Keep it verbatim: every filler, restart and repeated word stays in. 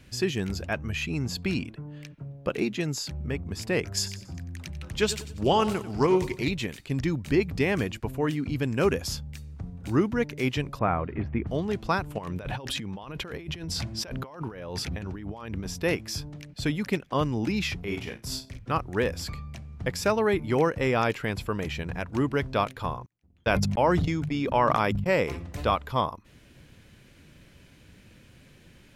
decisions at machine speed, but agents make mistakes. Just one rogue agent can do big damage before you even notice. Rubrik Agent Cloud is the only platform that helps you monitor agents, set guardrails, and rewind mistakes, so you can unleash agents, not risk. Accelerate your A I transformation at rubrik dot com. That's R U B R I K dot com.